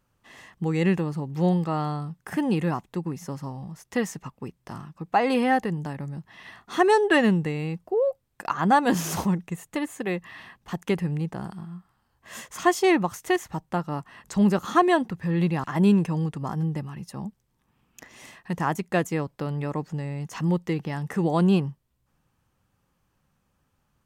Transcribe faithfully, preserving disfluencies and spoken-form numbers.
뭐 예를 들어서 무언가 큰 일을 앞두고 있어서 스트레스 받고 있다. 그걸 빨리 해야 된다 이러면 하면 되는데 꼭 안 하면서 이렇게 스트레스를 받게 됩니다. 사실 막 스트레스 받다가 정작 하면 또 별일이 아닌 경우도 많은데 말이죠. 하여튼 아직까지 어떤 여러분을 잠 못 들게 한 그 원인